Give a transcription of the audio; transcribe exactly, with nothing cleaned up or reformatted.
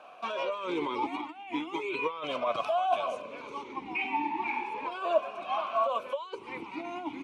On the ground, you motherfucker. You on the ground, you motherfuckers.